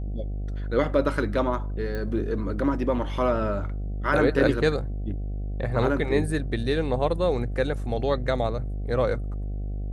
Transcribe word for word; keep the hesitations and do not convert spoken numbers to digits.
الواحد بقى دخل الجامعة، آه، ب- الجامعة دي بقى مرحلة، طب عالم تاني اتقل غير كده، احنا عالم ممكن تاني. ننزل بالليل النهاردة ونتكلم في موضوع الجامعة ده، ايه رأيك؟